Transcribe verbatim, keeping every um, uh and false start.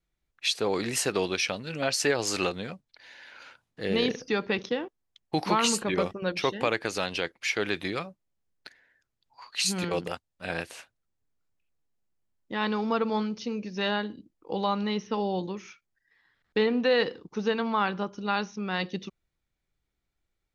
İşte o lisede o da şu anda üniversiteye hazırlanıyor. Ne Ee, istiyor peki? Hukuk Var mı istiyor. kafasında bir Çok şey? para kazanacakmış. Şöyle diyor. Hukuk istiyor o Hmm. da. Evet. Yani umarım onun için güzel olan neyse o olur. Benim de kuzenim vardı, hatırlarsın belki.